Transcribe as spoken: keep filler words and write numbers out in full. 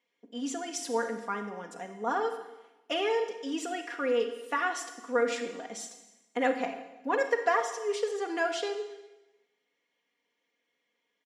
easily sort and find the ones I love, and easily create fast grocery lists. And okay, one of the best uses of Notion